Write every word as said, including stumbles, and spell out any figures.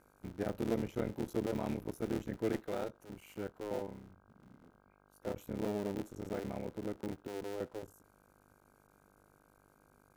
Já tuhle myšlenku v sobě mám v podstatě už několik let, už jako strašně dlouhou dobu, co se zajímám o tuhle kulturu, jako